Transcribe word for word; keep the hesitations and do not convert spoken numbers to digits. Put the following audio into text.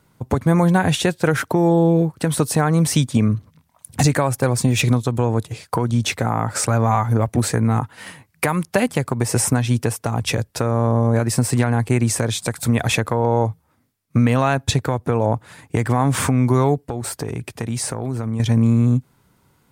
Pojďme možná ještě trošku k těm sociálním sítím. Říkala jste vlastně, že všechno to bylo o těch kódíčkách, slevách, dva plus jedna. Kam teď jakoby se snažíte stáčet? Já když jsem si dělal nějaký research, tak co mě až jako milé překvapilo, jak vám fungují posty, které jsou zaměřený